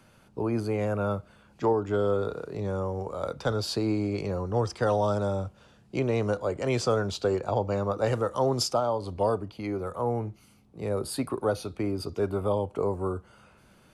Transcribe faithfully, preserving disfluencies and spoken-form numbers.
Louisiana, Georgia, you know, uh, Tennessee, you know, North Carolina, you name it, like any southern state, Alabama, they have their own styles of barbecue, their own, you know, secret recipes that they developed over